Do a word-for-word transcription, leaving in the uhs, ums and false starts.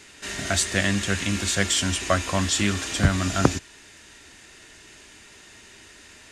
as they entered intersections by concealed German anti